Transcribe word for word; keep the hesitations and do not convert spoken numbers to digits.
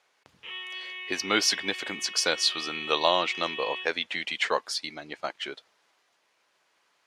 His most significant success was in the large number of heavy-duty trucks he manufactured.